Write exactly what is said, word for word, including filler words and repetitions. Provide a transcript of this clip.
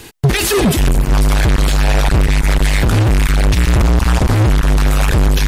Bitch, you